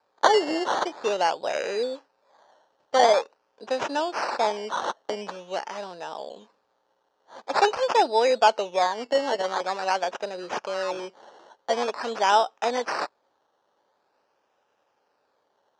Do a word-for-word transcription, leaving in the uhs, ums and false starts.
I used to feel that way, but there's no sense in, I don't know. Like, sometimes I worry about the wrong thing, like, I'm like, oh my god, that's gonna be scary, and then it comes out, and it's,